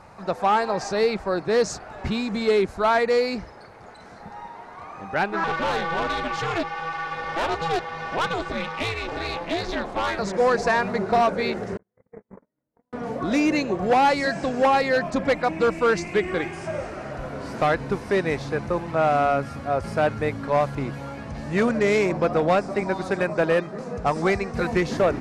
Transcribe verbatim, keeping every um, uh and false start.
The final say for this P B A Friday. And Brandon McCoy won't even shoot it. That'll do it. one oh three eighty-three is your final score. Sam McCoffey leading wire to wire to pick up their first victory. Start to finish, itong uh, uh, Sam McCoffey. New name, but the one thing na gusto nilang dalhin, ang winning tradition.